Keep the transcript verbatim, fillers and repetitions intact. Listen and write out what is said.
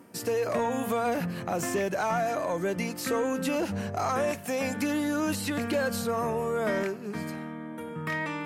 Stay over, I said I already told you. I think that you should get some rest.